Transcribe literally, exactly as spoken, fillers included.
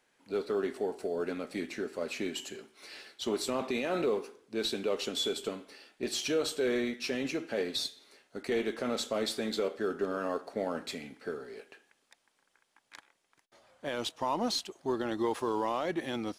the thirty-four Ford in the future if I choose to. So it's not the end of this induction system, it's just a change of pace, okay, to kind of spice things up here during our quarantine period. As promised, we're going to go for a ride in the